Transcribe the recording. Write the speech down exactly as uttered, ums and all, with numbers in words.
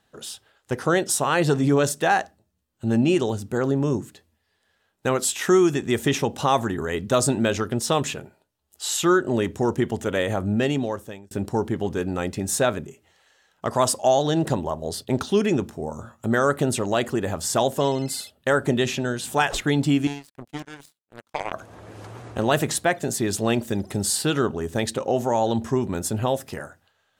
the current size of the U S debt, and the needle has barely moved. Now, it's true that the official poverty rate doesn't measure consumption. Certainly, poor people today have many more things than poor people did in nineteen seventy. Across all income levels, including the poor, Americans are likely to have cell phones, air conditioners, flat-screen T Vs, computers, and a car. And life expectancy has lengthened considerably thanks to overall improvements in healthcare.